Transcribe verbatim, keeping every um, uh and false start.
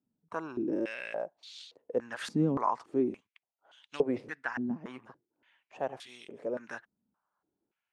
ال النفسية والعاطفية، إن هو بيشِد على اللعيبة، مش عارف إيه الكلام ده.